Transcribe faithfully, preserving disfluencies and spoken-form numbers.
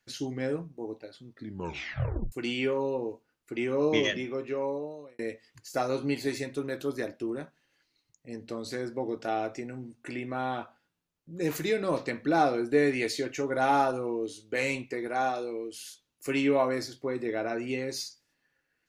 es húmedo, Bogotá es un clima frío, frío, Bien. digo yo, eh, está a dos mil seiscientos metros de altura, entonces Bogotá tiene un clima de frío, no, templado, es de dieciocho grados, veinte grados, frío a veces puede llegar a diez,